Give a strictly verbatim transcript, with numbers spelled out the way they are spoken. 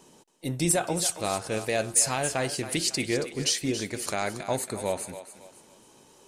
In dieser Aussprache werden zahlreiche wichtige und schwierige Fragen aufgeworfen.